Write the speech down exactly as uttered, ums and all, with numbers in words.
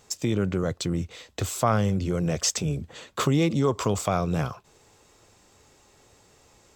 Theater directory to find your next team. Create your profile now.